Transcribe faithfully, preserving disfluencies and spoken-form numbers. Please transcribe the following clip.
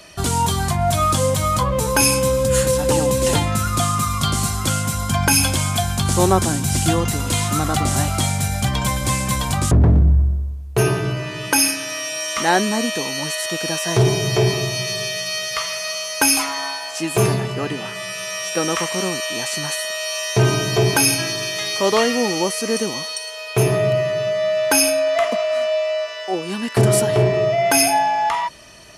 そなたに付き合うては暇などない。何なりとお申し付けください。静かな夜は人の心を癒します。課題をお忘れでは。おやめください。